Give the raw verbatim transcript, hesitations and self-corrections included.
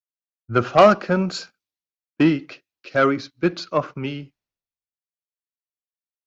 The falcon's beak carries bits of me.